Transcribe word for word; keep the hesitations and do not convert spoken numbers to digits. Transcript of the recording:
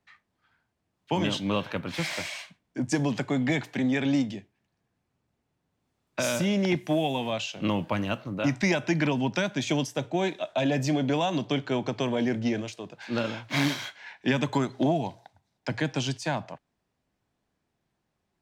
Помнишь? У меня была такая прическа. У тебя был такой гэг в премьер-лиге. Синие поло ваши. Ну, понятно, да. И ты отыграл вот это, еще вот с такой а-ля Дима Билан, но только у которого аллергия на что-то. Да, да. Я такой, о, так это же театр.